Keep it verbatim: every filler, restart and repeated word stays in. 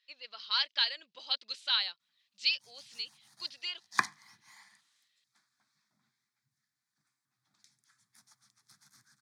ਇਹ ਵਿਵਹਾਰ ਕਾਰਨ ਬਹੁਤ ਗੁੱਸਾ ਆਇਆ। ਜੇ ਉਸ ਨੇ ਕੁਝ ਦੇਰ